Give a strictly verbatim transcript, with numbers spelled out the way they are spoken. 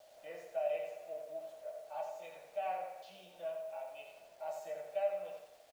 Esta Expo busca acercar China a México, acercarnos